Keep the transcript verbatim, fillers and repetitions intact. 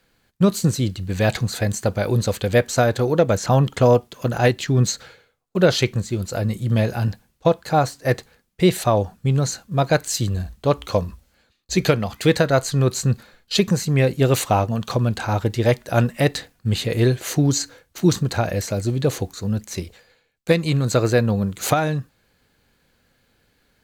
Nutzen Sie die Bewertungsfenster bei uns auf der Webseite oder bei Soundcloud und iTunes oder schicken Sie uns eine E-Mail an podcast at p v dash magazine punkt com. Sie können auch Twitter dazu nutzen. Schicken Sie mir Ihre Fragen und Kommentare direkt an at michael fuß, Fuß mit H S, also wieder Fuchs ohne C. Wenn Ihnen unsere Sendungen gefallen,